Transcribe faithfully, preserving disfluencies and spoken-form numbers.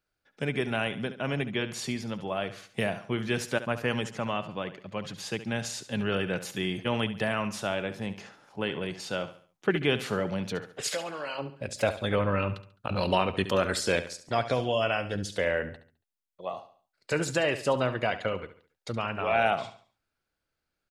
Been a good night. But I'm in a good season of life. Yeah, we've just, uh, my family's come off of like a bunch of sickness, and really that's the only downside, I think, lately. So pretty good for a winter. It's going around. It's definitely going around. I know a lot of people that are sick. Knock on wood, I've been spared. Well, to this day, still never got COVID, to my knowledge. Wow.